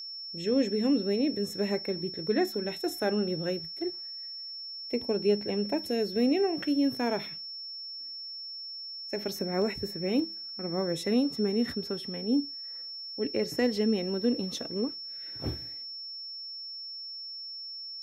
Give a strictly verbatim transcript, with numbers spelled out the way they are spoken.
بجوج بهم زوينين بالنسبه هكا لبيت الكلاس ولا حتى الصالون اللي بغى يبدل. ديكور ديال الامطات زوينين ونقيين صراحه. صفر سبعة واحد وسبعين أربعة وعشرين ثمانين خمسة وثمانين والارسال جميع المدن ان شاء الله.